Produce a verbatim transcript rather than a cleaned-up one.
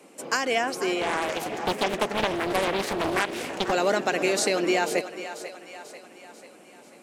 áreas de, especialmente como el mando de origen del mar, que colaboran para que ello sea un día festivo.